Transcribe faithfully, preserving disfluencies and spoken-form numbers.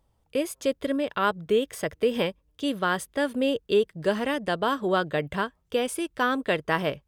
इस चित्र में आप देख सकते हैं कि वास्तव में एक गहरा दबा हुआ गड्ढा कैसे काम करता है।